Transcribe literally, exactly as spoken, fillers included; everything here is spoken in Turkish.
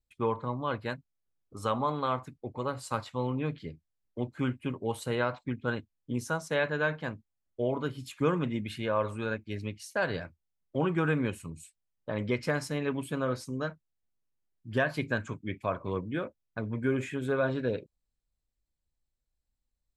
bir ortam varken zamanla artık o kadar saçmalanıyor ki o kültür, o seyahat kültürü hani insan seyahat ederken orada hiç görmediği bir şeyi arzulayarak gezmek ister ya onu göremiyorsunuz. Yani geçen seneyle bu sene arasında gerçekten çok büyük fark olabiliyor. Yani bu görüşünüzle bence de